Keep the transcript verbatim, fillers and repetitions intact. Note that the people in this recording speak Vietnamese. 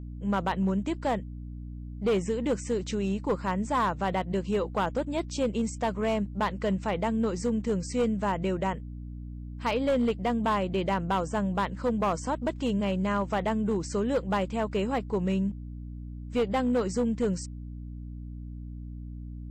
mà bạn muốn tiếp cận. Để giữ được sự chú ý của khán giả và đạt được hiệu quả tốt nhất trên Instagram, bạn cần phải đăng nội dung thường xuyên và đều đặn. Hãy lên lịch đăng bài để đảm bảo rằng bạn không bỏ sót bất kỳ ngày nào và đăng đủ số lượng bài theo kế hoạch của mình. Việc đăng nội dung thường xuyên